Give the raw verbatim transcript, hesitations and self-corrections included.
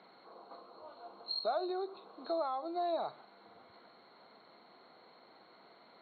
салют главная